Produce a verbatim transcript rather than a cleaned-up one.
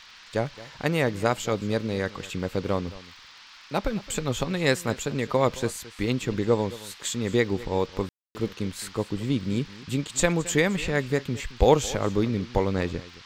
a nie jak zawsze odmiernej jakości mefedronu. Napęd przenoszony jest na przednie koła przez pięciobiegową skrzynię biegów o odpowiednio krótkim skoku dźwigni, dzięki czemu czujemy się jak w jakimś Porsche albo innym Polonezie.